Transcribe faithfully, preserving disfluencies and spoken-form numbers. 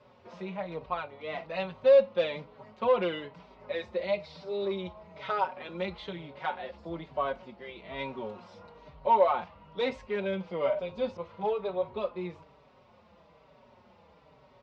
See how your partner reacts. And the third thing, toru, is to actually cut and make sure you cut at forty-five degree angles. Alright, let's get into it. So just before that, we've got these